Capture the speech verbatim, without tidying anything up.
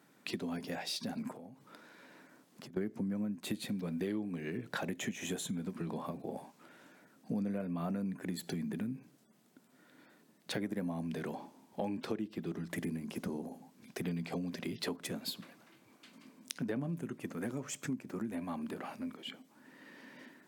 기도하게 하시지 않고 기도의 분명한 지침과 내용을 가르쳐 주셨음에도 불구하고 오늘날 많은 그리스도인들은 자기들의 마음대로 엉터리 기도를 드리는 기도 드리는 경우들이 적지 않습니다. 내 마음대로 기도, 내가 하고 싶은 기도를 내 마음대로 하는 거죠.